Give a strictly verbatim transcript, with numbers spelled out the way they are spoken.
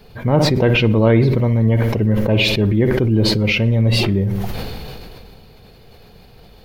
наций также была избрана некоторыми в качестве объекта для совершения насилия.